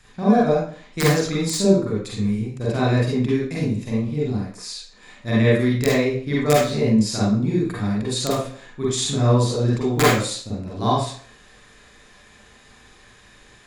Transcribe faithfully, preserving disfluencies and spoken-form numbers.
However, he has been so good to me that I let him do anything he likes, and every day he rubs in some new kind of stuff which smells a little worse than the last.